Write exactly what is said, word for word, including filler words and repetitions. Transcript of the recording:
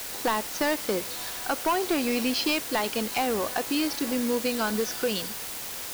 Flat surface. A point or usually shaped like an arrow appears to be moving on the screen.